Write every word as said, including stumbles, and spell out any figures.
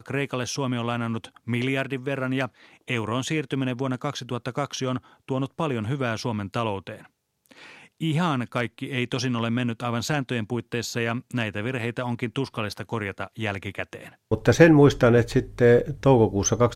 Kreikalle Suomi on lainannut miljardin verran ja euroon siirtyminen vuonna kaksituhattakaksi on tuonut paljon hyvää Suomen talouteen. Ihan kaikki ei tosin ole mennyt aivan sääntöjen puitteissa ja näitä virheitä onkin tuskallista korjata jälkikäteen. Mutta sen muistan, että sitten toukokuussa